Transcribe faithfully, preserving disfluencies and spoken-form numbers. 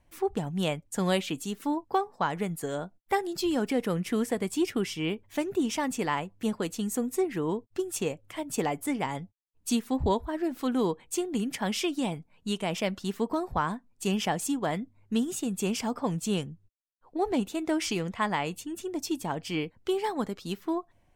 肤表面，从而使肌肤光滑润泽。当您具有这种出色的基础时，粉底上起来便会轻松自如，并且看起来自然。肌肤活化润肤露经临床试验，以改善皮肤光滑，减少细纹，明显减少孔径。我每天都使用它来轻轻地去角质，并让我的皮肤